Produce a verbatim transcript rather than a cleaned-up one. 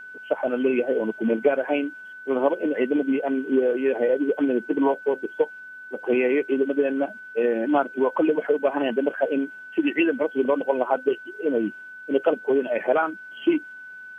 saxana leeyahay oona kumeel gaar ahayn la rabo in ciidamadii iyo hay-adihii amniga dib loo soo dhiso la tayeeyo ciidamadeena maaragtay waa kolley waxay u baahanayaan de marka in sidii ciidan rasmi loo noqon lahaa de inay inay qalabkoodina ay helaan si